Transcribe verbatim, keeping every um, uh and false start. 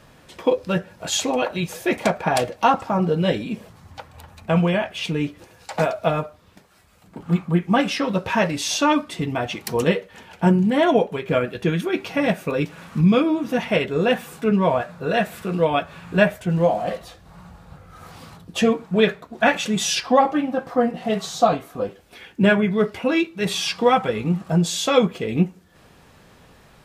put the a slightly thicker pad up underneath, and we actually uh, uh, we, we make sure the pad is soaked in Magic Bullet. And now what we're going to do is very carefully move the head left and right, left and right, left and right, to we're actually scrubbing the print head safely. Now we repeat this scrubbing and soaking